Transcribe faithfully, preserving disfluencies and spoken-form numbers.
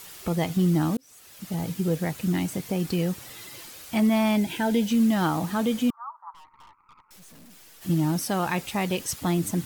people that he knows, that he would recognize that they do. And then, how did you know? How did you know that? You know, so I tried to explain some